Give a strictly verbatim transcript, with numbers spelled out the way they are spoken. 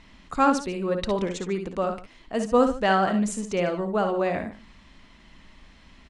Crosby, who had told her to read the book, as both Belle and Missus Dale were well aware.